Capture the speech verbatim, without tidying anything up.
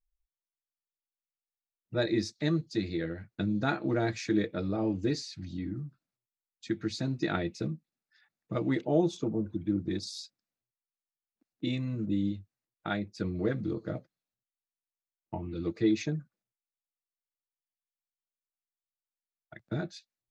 that is empty here, and that would actually allow this view to present the item. But we also want to do this in the item web lookup on the location, like that.